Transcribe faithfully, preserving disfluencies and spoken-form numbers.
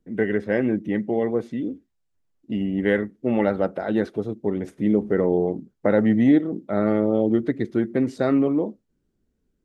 regresar en el tiempo o algo así y ver como las batallas, cosas por el estilo, pero para vivir, ah, ahorita que estoy pensándolo.